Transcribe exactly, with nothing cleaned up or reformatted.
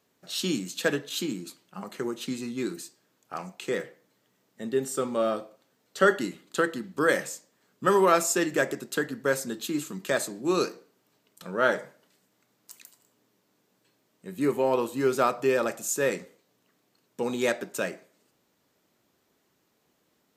cheese, cheddar cheese. I don't care what cheese you use. I don't care. And then some uh, turkey, turkey breast. Remember what I said? You got to get the turkey breast and the cheese from Castlewood. All right. In view of all those viewers out there, I like to say, bony appetite.